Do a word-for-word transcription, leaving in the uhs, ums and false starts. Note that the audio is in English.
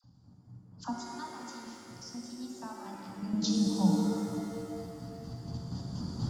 Fatima Latif, Sotini Sarwan and Jim Ho.